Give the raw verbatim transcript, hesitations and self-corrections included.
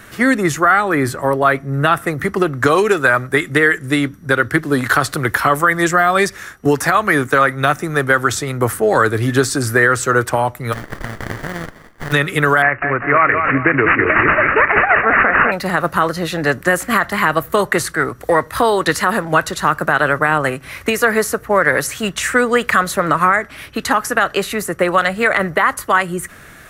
Here, these rallies are like nothing. People that go to them, they, they're the that are people that are accustomed to covering these rallies, will tell me that they're like nothing they've ever seen before. That he just is there, sort of talking, and then interacting with the audience. You've been to a few of these. Refreshing to have a politician that doesn't have to have a focus group or a poll to tell him what to talk about at a rally. These are his supporters. He truly comes from the heart. He talks about issues that they want to hear, and that's why he's